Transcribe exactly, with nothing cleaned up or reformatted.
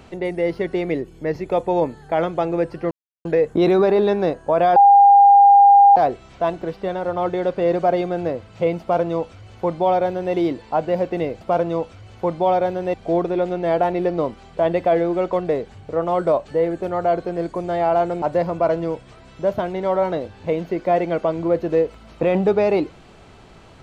Indian ദേശീയ ടീമിൽ മെസ്സിക്കൊപ്പവും കളം പങ്കുവച്ചിട്ടുണ്ട്. ഇരുവരിൽ നിന്ന് ഒരാൾ താൻ ക്രിസ്ത്യാനോ റൊണാൾഡോയുടെ പേര് പറയുമെന്ന് ഹെയ്ൻസ് പറഞ്ഞു. ഫുട്ബോളർ എന്ന നിലയിൽ അദ്ദേഹത്തിന് പറഞ്ഞു ഫുട്ബോളർ എന്ന നിലയിൽ കൂടുതലൊന്നും നേടാനില്ലെന്നും തൻ്റെ കഴിവുകൾ കൊണ്ട് റൊണാൾഡോ ദൈവത്തിനോടടുത്ത് നിൽക്കുന്നയാളാണെന്നും അദ്ദേഹം പറഞ്ഞു. ദ സണ്ണിനോടാണ് ഹെയ്ൻസ് ഇക്കാര്യങ്ങൾ പങ്കുവച്ചത്. രണ്ടുപേരിൽ